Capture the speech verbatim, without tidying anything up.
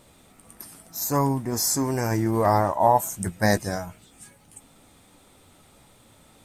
So the sooner you are off the better.